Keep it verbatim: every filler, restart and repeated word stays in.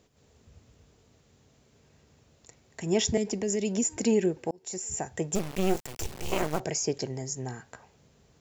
конечно я тебя зарегистрирую полчаса ты дебил ты теперь вопросительный знак